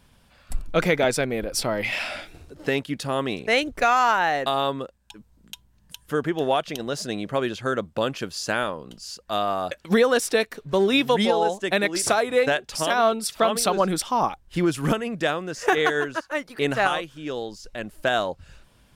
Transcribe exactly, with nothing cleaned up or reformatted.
Okay, guys, I made it. Sorry. Thank you, Tommy. Thank God. Um, for people watching and listening, you probably just heard a bunch of sounds. Uh, realistic, believable, realistic, and believable. exciting that Tommy, sounds from Tommy someone was, who's hot. He was running down the stairs in tell. high heels and fell.